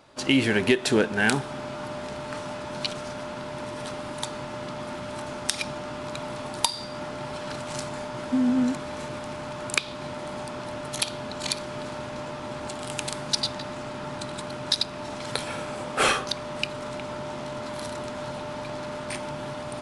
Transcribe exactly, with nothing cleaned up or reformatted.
It's easier to get to it now.